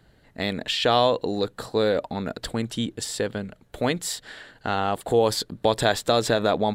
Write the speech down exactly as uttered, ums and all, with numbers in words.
and Charles Leclerc on twenty-seven points. Uh, of course, Bottas does have that one